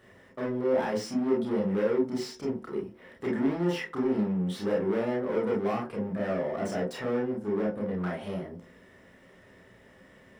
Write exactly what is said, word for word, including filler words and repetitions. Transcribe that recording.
Only I see again very distinctly the greenish gleams that ran over lock and barrel as I turned the weapon in my hand.